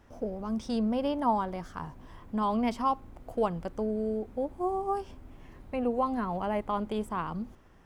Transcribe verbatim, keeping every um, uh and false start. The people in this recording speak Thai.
โหบางทีไม่ได้นอนเลยค่ะน้องเนี่ยชอบข่วนประตูโอ้ยไม่รู้ว่าเหงาอะไรตอนตีสาม